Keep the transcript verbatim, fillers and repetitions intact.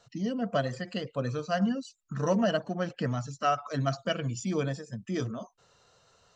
Sí, me parece que por esos años Roma era como el que más estaba, el más permisivo en ese sentido, ¿no?